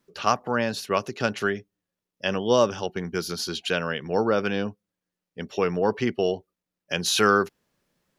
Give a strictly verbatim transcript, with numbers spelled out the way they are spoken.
top brands throughout the country and love helping businesses generate more revenue, employ more people, and serve